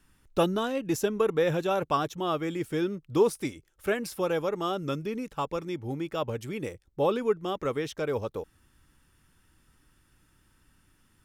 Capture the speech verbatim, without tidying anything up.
તન્નાએ December બે હજાર પાંચમાં આવેલી ફિલ્મ 'દોસ્તી ફ્રેન્ડ્સ ફોરએવર'માં નંદિની થાપરની ભૂમિકા ભજવીને બોલિવૂડમાં પ્રવેશ કર્યો હતો.